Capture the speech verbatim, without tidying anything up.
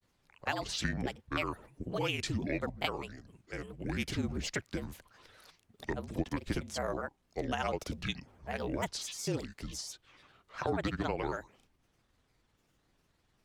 I just seem like they're way too overbearing and way too restrictive of what my kids are allowed to do. I go, that's silly, because how are they going to learn?